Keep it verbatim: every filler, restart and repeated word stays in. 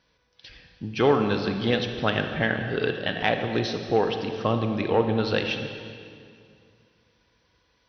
Jordan is against Planned Parenthood and actively supports defunding the organization.